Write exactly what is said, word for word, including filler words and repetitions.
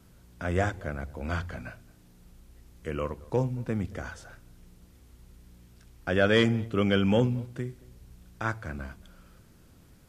Ayácana con Ácana, el horcón de mi casa. Allá adentro en el monte, Ácana,